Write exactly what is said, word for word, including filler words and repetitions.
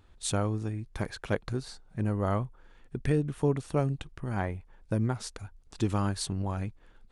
So the tax collectors, in a row, appeared before the throne to pray their master to devise some way